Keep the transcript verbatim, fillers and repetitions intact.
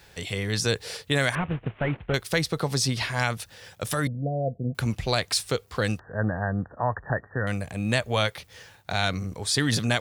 here is that, you know, it happens to Facebook. Facebook obviously have a very large and complex footprint and, and architecture and, and network, um, or series of networks